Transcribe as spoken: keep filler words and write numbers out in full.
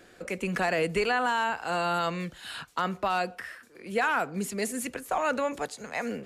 Ker Tinkara je delala, um, ampak ja, mislim, jaz sem si predstavljala, da bom pač, ne vem,